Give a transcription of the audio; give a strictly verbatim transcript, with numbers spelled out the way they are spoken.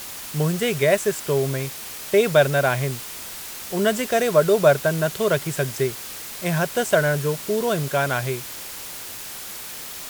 मुंहिंजे gas stove में टे बर्नर आहिनि। उन जे करे वॾो बर्तन नथो रखी सघिजे ऐं हथ सड़ण जो पूरो इम्कान आहे।